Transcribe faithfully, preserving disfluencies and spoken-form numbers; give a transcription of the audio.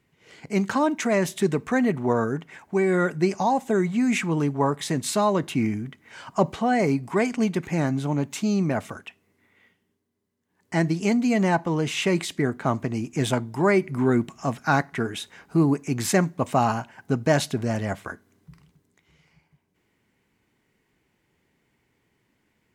In contrast to the printed word, where the author usually works in solitude, a play greatly depends on a team effort. And the Indianapolis Shakespeare Company is a great group of actors who exemplify the best of that effort.